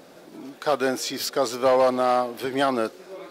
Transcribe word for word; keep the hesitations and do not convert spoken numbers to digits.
kadencji wskazywała na wymianę